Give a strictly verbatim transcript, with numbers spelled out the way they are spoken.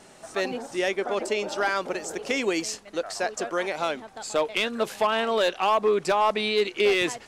Diego Bortin's round, but it's the Kiwis look set to bring it home. So in the final at Abu Dhabi it is.